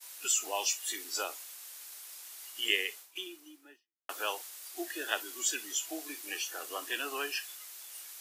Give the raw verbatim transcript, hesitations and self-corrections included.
pessoal especializado. E é inimaginável o que a rádio do Serviço Público, neste caso a Antena dois,